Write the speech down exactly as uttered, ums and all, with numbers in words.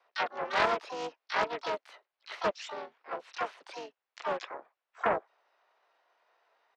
Abnormality, aggregate, exception, monstrosity, total, full.